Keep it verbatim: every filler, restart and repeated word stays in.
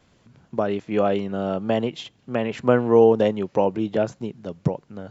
but if you are in a manage management role then you probably just need the broadness